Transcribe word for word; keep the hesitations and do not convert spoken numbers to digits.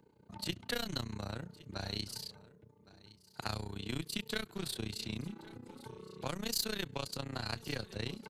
चित्र नम्बर बाइस। आऊ यो चित्रको सोइसिन परमेश्वरले वचन हाती हतै